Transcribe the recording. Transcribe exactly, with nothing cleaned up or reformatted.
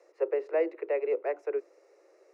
Specialized category of X